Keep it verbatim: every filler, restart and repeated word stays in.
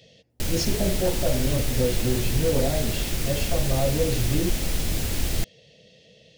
Esse comportamento das redes neurais é chamado às vezes